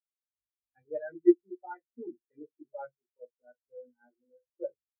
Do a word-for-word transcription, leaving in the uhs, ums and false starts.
And here I'm taking part two, chemistry part two for chapter as well as twelve.